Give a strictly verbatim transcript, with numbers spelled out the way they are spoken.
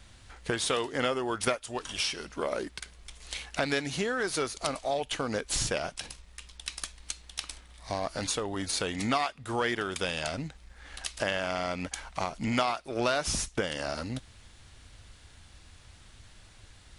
Okay, so in other words, that's what you should write. And then here is a, an alternate set. Uh, and so we'd say not greater than and uh, not less than.